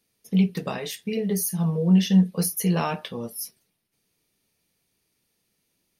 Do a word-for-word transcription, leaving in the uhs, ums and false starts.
Das beliebte Beispiel des harmonischen Oszillators.